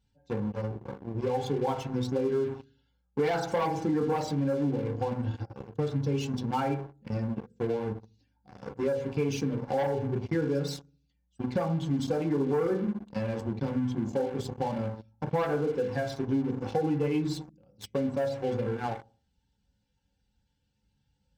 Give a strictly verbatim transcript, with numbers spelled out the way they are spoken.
And uh, we'll be also watching this later. We ask, Father, for your blessing in every way upon uh, the presentation tonight and for uh, the edification of all who would hear this. As we come to study your word and as we come to focus upon a, a part of it that has to do with the holy days, uh, the spring festivals that are now